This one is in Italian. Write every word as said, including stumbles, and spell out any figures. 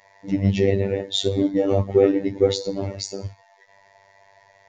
Gli di genere somigliano a quelli di questo maestro.